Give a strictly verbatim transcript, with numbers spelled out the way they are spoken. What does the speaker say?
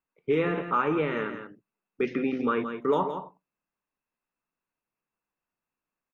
Here I am between my flock